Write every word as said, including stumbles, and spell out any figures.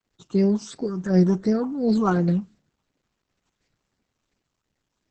Tem uns, ainda tem alguns lá, né?